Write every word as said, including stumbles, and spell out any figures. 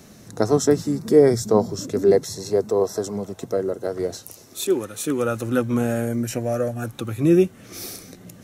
καθώς έχει και στόχους και βλέψεις για το θεσμό του Κυπέλλου Αρκαδίας. Σίγουρα, σίγουρα το βλέπουμε με σοβαρό μάτι το παιχνίδι.